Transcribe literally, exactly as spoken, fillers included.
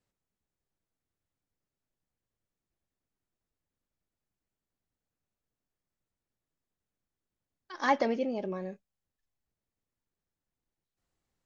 Ah, también tienen hermana.